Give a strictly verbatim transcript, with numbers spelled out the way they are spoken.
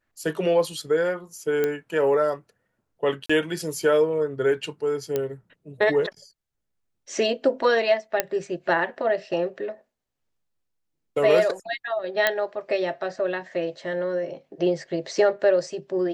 sé cómo va a suceder, sé que ahora cualquier licenciado en Derecho puede ser un juez. Sí, tú podrías participar, por ejemplo. La verdad es Pero que bueno, ya no porque ya pasó la fecha, ¿no? de, de inscripción, pero si pudiera.